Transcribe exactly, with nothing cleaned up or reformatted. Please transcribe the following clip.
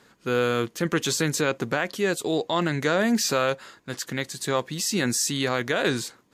the temperature sensor at the back here. It's all on and going, so let's connect it to our P C and see how it goes.